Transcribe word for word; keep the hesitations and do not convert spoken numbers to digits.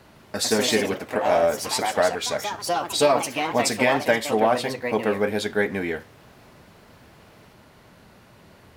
associated with the, uh, the subscriber section. So, so once again, once again thanks for watching. Hope everybody has a great New Year.